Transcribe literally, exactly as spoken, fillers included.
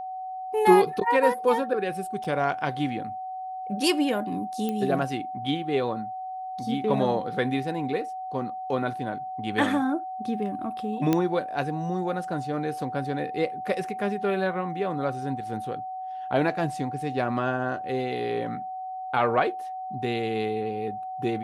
Na, Tú, tú que eres esposa deberías escuchar a, a Gibeon. Gibeon, Se llama Gibeon, así, Gibeon. Gi- como Gibeon. rendirse en inglés con on al final, Gibeon. Ajá, Gibeon, ok. Muy buen, hace muy buenas canciones, son canciones, eh, ca- es que casi todo el R and B a uno lo hace sentir sensual. Hay una canción que se llama eh, Alright de, de